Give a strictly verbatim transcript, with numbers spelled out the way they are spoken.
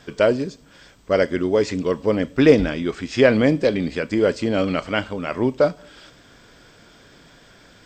detalles para que Uruguay se incorpore plena y oficialmente a la iniciativa china de una franja, una ruta,